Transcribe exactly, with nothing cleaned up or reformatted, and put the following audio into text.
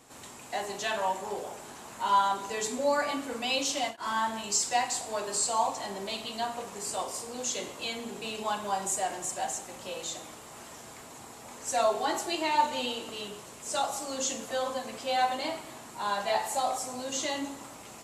as a general rule. Um, there's more information on the specs for the salt and the making up of the salt solution in the B one seventeen specification. So once we have the, the salt solution filled in the cabinet, uh, that salt solution